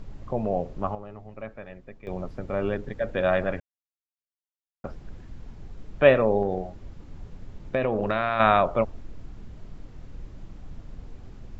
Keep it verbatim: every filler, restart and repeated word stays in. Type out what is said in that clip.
como más o menos un referente que una central eléctrica te da energía, pero, pero una, pero